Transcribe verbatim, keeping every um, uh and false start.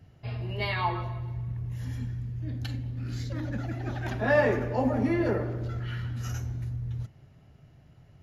Now. Hey, over here.